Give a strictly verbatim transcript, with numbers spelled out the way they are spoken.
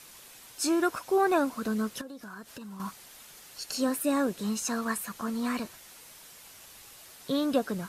じゅうろく光年ほどの距離があっても、引き寄せ合う現象はそこにある。引力の